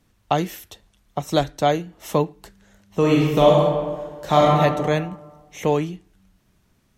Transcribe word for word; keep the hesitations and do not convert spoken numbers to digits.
Aifft, athletau, ffowc, ddwyieithog, carnhedryn, llwy.